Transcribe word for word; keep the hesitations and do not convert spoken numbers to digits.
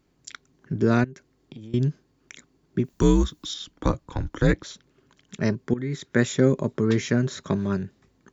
Blanc Inn People's Park Complex and Police Special Operations Command